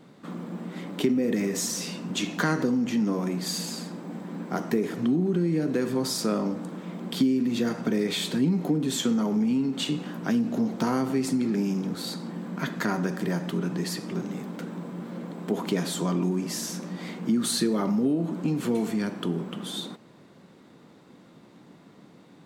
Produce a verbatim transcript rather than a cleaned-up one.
que merece de cada um de nós a ternura e a devoção que Ele já presta incondicionalmente a incontáveis milênios a cada criatura desse planeta, porque a sua luz e o seu amor envolvem a todos.